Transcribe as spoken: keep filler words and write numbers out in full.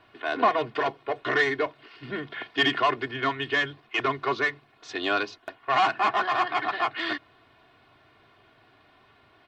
Ma non troppo, credo. Ti ricordi di Don Miguel e Don Cosè? Signores.